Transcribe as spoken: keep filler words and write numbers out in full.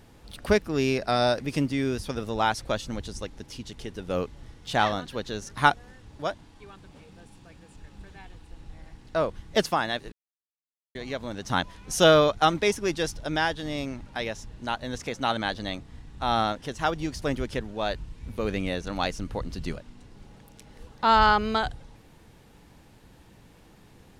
quickly, uh, we can do sort of the last question, which is like the teach a kid to vote challenge, which is how, what? You want them to give us like the script for that? It's in there. Oh, it's fine. I've, you have limited time. So um, basically just imagining, I guess, not in this case, not imagining, uh, kids, how would you explain to a kid what voting is and why it's important to do it? Um,